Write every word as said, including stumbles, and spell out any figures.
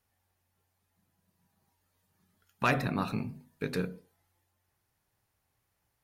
Weitermachen, bitte.